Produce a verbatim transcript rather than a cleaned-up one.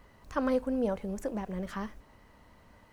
ทำไมคุณเหมียวถึงรู้สึกแบบนั้นคะ